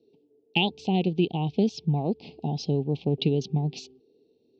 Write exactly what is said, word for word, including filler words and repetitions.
Outside of the office, Mark, also referred to as Mark's